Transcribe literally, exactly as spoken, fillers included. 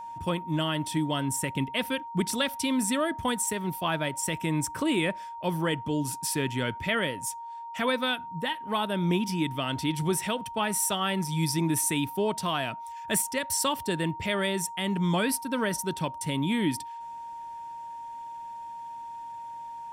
zero point nine two one second effort, which left him zero point seven five eight seconds clear of Red Bull's Sergio Perez. However, that rather meaty advantage was helped by Sainz using the C four tyre, a step softer than Perez and most of the rest of the top ten used,